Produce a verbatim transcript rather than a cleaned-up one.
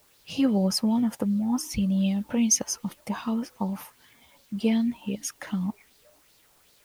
He was one of the most senior princes of the House of Genghis Khan.